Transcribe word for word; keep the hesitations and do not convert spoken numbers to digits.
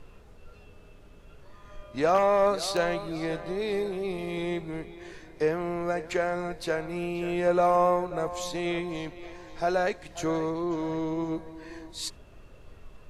يا سيدي إن وكلتني إلى نفسي هلكت